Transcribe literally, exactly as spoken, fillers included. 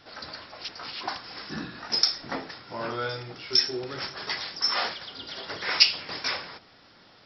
Har du en tjugotvå?